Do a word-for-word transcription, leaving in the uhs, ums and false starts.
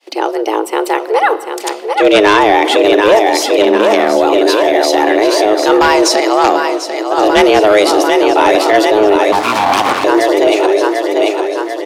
Hotels in downtown Sacramento. Judy and I are actually going to be at the C and I Wellness Fair this Saturday, so come by and say hello. There's many other reasons, many other reasons.